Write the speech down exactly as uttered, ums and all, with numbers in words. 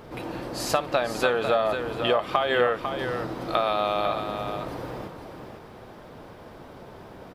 Sometimes, Sometimes there is a, there is a your higher, your higher uh,